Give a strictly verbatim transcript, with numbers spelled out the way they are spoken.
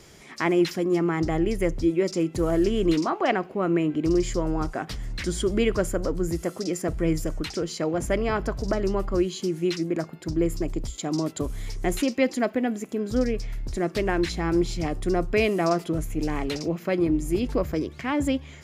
anaifanyia maandalizi, hatujajua ataitoa lini. Mambo yanakuwa mengi, ni mwisho wa mwaka. Tusubiri kwa sababu zitakuja surprise za kutosha. Wasanii watakubali mwaka uishi hivi hivi bila kutubless na kitu cha moto. Na sisi pia tunapenda muziki mzuri, tunapenda amsha amsha, tunapenda watu wasilale, wafanye muziki, wafanye kazi.